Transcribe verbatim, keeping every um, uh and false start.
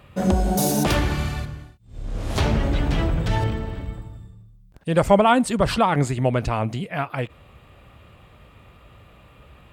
In der Formel eins überschlagen sich momentan die Ereignisse.